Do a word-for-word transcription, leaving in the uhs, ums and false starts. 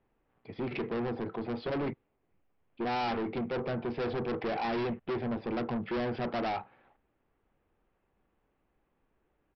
que sí, que puedes hacer cosas solo. Y claro, y qué importante es eso, porque ahí empiezan a hacer la confianza para